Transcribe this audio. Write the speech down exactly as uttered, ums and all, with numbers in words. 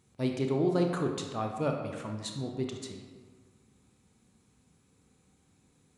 They did all they could to divert me from this morbidity.